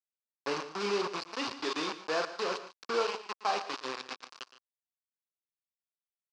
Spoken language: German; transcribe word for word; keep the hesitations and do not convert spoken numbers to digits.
Wenn Ihnen dies nicht gelingt, werden Sie euch törichten Feiglinge